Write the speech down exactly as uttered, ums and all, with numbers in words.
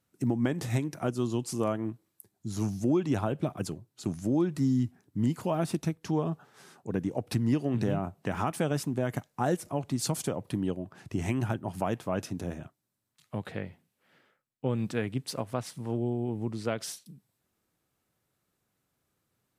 im Moment hängt also sozusagen sowohl die Halbleiter, also sowohl die Mikroarchitektur oder die Optimierung mhm. der, der Hardware-Rechenwerke als auch die Software-Optimierung, die hängen halt noch weit, weit hinterher. Okay. Und äh, gibt es auch was, wo, wo du sagst,